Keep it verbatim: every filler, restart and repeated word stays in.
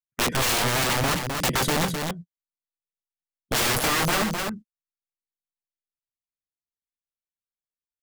¿Sí te suena?